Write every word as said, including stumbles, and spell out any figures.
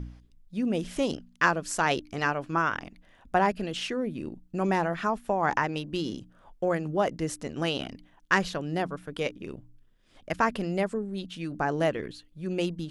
You may think out of sight and out of mind, but I can assure you, no matter how far I may be, or in what distant land, I shall never forget you. If I can never reach you by letters, you may be